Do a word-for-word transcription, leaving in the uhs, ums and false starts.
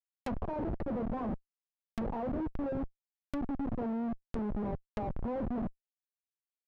According to the bank, the item is